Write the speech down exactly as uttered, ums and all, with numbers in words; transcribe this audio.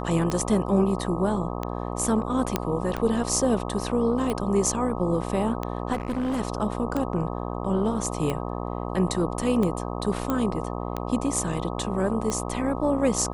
I understand only too well. Some article that would have served to throw light on this horrible affair had been left or forgotten or lost here, and to obtain it, to find it, he decided to run this terrible risk